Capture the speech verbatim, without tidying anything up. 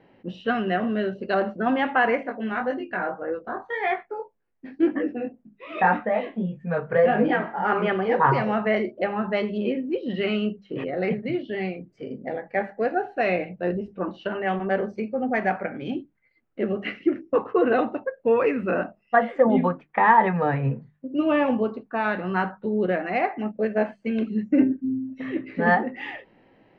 O Chanel meu, ficava disse, não me apareça com nada de casa. Eu, tá certo. Tá certíssima, a minha, a minha mãe assim, é, uma velha, é uma velhinha exigente. Ela é exigente. Ela quer as coisas certas. Eu disse, pronto, Chanel número cinco não vai dar para mim. Eu vou ter que procurar outra coisa. Pode ser um e, boticário, mãe? Não é um boticário, Natura, né? Uma coisa assim. Né?